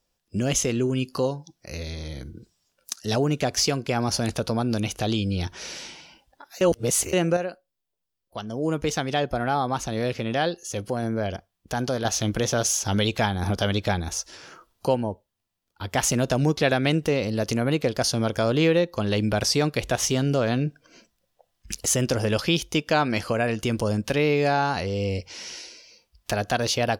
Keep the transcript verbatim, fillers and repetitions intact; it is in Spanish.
no es el único, eh, la única acción que Amazon está tomando en esta línea. Pueden ver, cuando uno empieza a mirar el panorama más a nivel general, se pueden ver tanto de las empresas americanas, norteamericanas, como acá se nota muy claramente en Latinoamérica el caso de Mercado Libre, con la inversión que está haciendo en centros de logística, mejorar el tiempo de entrega, eh, tratar de llegar a